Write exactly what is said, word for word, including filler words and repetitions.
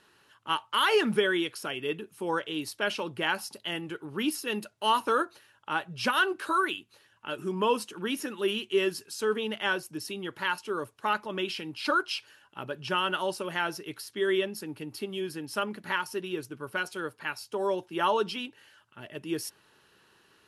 Uh, I am very excited for a special guest and recent author, uh, John Curry, uh, who most recently is serving as the senior pastor of Proclamation Church. Uh, but John also has experience and continues in some capacity as the professor of pastoral theology uh, at the